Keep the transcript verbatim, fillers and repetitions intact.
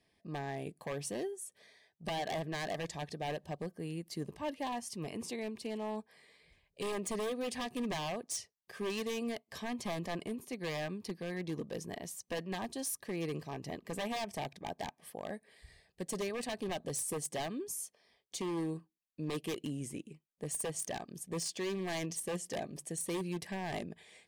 my courses, but I have not ever talked about it publicly to the podcast, to my Instagram channel. And today we're talking about creating content on Instagram to grow your doula business, but not just creating content, because I have talked about that before. But today we're talking about the systems to make it easy, the systems, the streamlined systems to save you time,